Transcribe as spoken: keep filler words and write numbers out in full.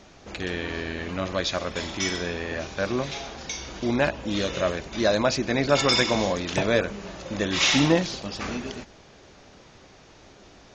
que no os vais a arrepentir de hacerlo una y otra vez. Y además, si tenéis la suerte como hoy de ver delfines,